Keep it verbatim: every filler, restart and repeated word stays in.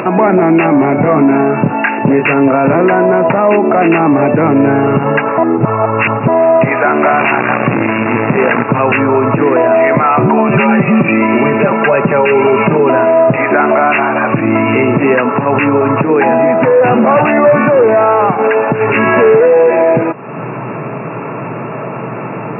Bwana na Madonna, nizangalala na sauka na Madonna. Nizangalala mpawi ojoya makondo hizi weza kuacha olotola. Nizangalala ende mpawi ojoya mpawi ojoya.